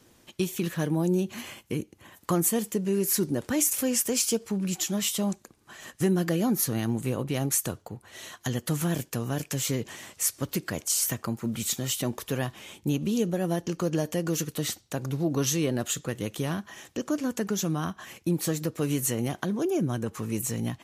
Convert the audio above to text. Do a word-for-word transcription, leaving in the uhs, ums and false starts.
i w Filharmonii. Koncerty były cudne. Państwo jesteście publicznością wymagającą, ja mówię o Białymstoku, ale to warto, warto się spotykać z taką publicznością, która nie bije brawa tylko dlatego, że ktoś tak długo żyje, na przykład jak ja, tylko dlatego, że ma im coś do powiedzenia albo nie ma do powiedzenia.